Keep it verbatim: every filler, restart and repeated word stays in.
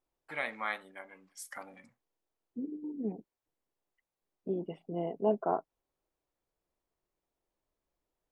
くらい前になるんですかね。うん、いいですね。なんか、